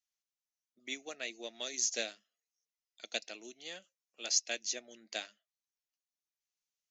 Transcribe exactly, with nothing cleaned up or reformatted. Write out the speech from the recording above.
Viu en aiguamolls de, a Catalunya, l'Estatge Montà.